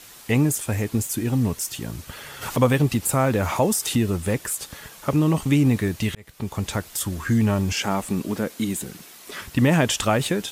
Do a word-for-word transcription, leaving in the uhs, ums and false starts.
enges Verhältnis zu ihren Nutztieren. Aber während die Zahl der Haustiere wächst, haben nur noch wenige direkten Kontakt zu Hühnern, Schafen oder Eseln. Die Mehrheit streichelt,